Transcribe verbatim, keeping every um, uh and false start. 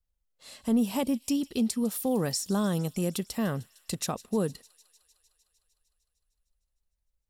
and he headed deep into a forest lying at the edge of town to chop wood.